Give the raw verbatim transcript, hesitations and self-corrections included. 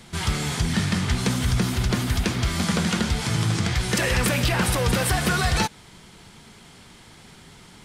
Giants and castles,